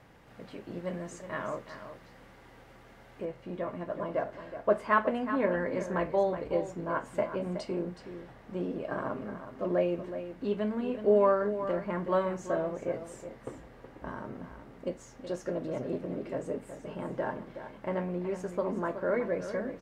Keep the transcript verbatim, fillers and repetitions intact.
But you even this out if you don't have it lined up. What's happening here is my bulb is not set into the, um, the lathe evenly, or they're hand blown, so it's, um, it's just going to be uneven because it's hand done. And I'm going to use this little micro eraser